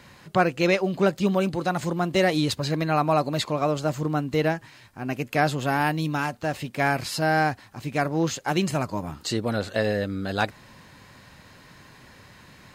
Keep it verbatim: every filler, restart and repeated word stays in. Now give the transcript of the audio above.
perquè bé, un col·lectiu molt important a Formentera i especialment a la Mola, com és Colgadors de Formentera, en aquest cas us ha animat a ficar-se, a ficar-vos a dins de la cova. Sí, bueno, eh, l'acte